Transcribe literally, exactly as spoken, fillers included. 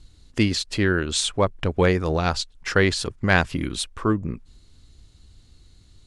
These tears swept away the last trace of Matthew's prudence.